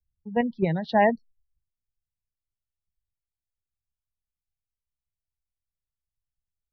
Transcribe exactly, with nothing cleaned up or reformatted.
Then किया ना शायद।